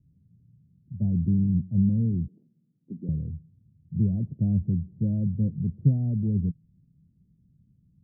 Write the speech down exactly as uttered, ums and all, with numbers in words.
by being amazed together. The Acts passage said that the tribe was a